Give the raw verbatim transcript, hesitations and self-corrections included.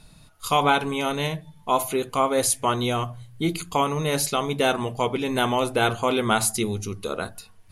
خاورمیانه، افریقا و اسپانیا یک قانون اسلامی در مقابل نماز در حال مستی وجود دارد.